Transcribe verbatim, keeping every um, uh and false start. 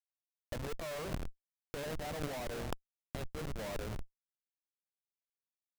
and they are flowing out of water and in water.